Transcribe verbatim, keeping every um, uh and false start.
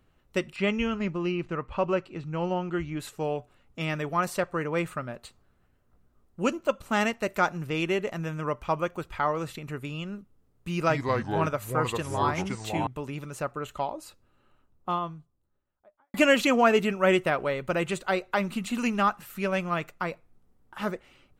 that genuinely believe the Republic is no longer useful and they want to separate away from it, wouldn't the planet that got invaded and then the Republic was powerless to intervene be like, be like one, like of the first of the in first line in to line. believe in the separatist cause? Um, I can understand why they didn't write it that way, but I just, I, I'm continually not feeling like I have